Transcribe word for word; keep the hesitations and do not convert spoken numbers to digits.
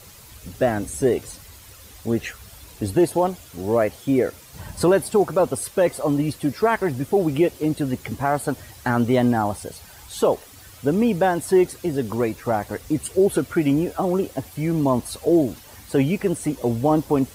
band six, which is this one right here. So let's talk about the specs on these two trackers before we get into the comparison and the analysis. So the Mi Band six is a great tracker. It's also pretty new, only a few months old. So you can see a one point